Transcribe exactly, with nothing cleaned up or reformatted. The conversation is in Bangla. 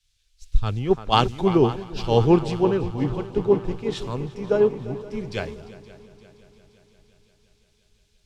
স্থানীয় পার্কগুলো শহর জীবনের হৈহট্টগোল থেকে শান্তিদায়ক মুক্তির জায়গা।